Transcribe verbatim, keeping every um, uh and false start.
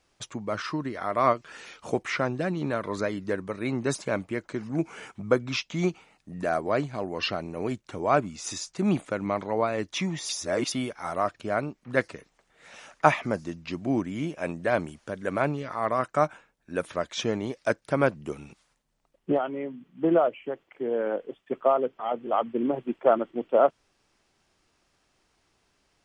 و باشووری عراق خۆپیشاندانی ناڕزایی دەربڕین دەستیان پێکرد و بەگشتی داوای هەڵوەشانەوەی تەواوی سیستمی فەرمانڕەوایەتی و سیاسی عراقیان دەکرد. ئەحمەد جبوری ئەندامی پەرلەمانی عراقە لە فراکسیۆنی التمدن. يعني بلا شك استقالة عادل عبد المهدي كانت متأثرة